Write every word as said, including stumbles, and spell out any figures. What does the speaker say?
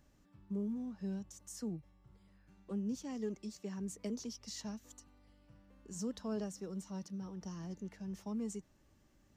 Momo hört zu. Und Michael und ich, wir haben es endlich geschafft. So toll, dass wir uns heute mal unterhalten können. Vor mir sitzt